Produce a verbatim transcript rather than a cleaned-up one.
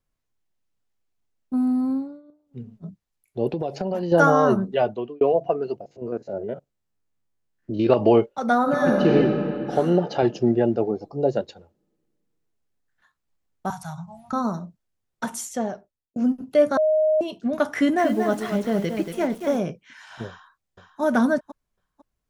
음, 음. 너도 마찬가지잖아. 약간, 야, 너도 영업하면서 마찬가지 아니야? 네가 뭘 아, 나는, 피피티를 겁나 잘 준비한다고 해서 끝나지 않잖아. 맞아. 뭔가, 아, 진짜, 운때가, 뭔가 그날 뭐가 잘 돼야 돼. 피티 할 때, 응. 아, 나는